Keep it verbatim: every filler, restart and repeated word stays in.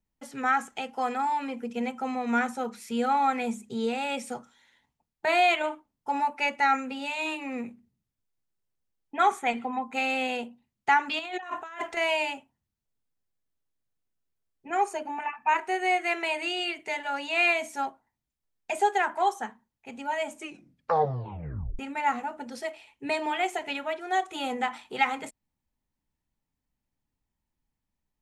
es más económico y tiene como más opciones y eso, pero como que también, no sé, como que también la parte, no sé, como la parte de, de medírtelo y eso, es otra cosa que te iba a decir, decirme la ropa. Entonces me molesta que yo vaya a una tienda y la gente